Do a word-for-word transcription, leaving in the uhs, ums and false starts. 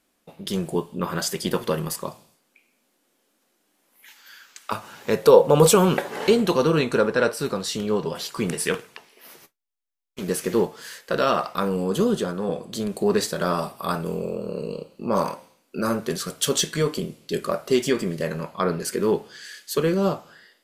銀行の話って聞いたことありますか？あ、えっと、まあ、もちろん、円とかドルに比べたら通貨の信用度は低いんですよ。いいんですけど、ただ、あの、ジョージアの銀行でしたら、あの、まあ、なんていうんですか、貯蓄預金っていうか、定期預金みたいなのあるんですけど、それが、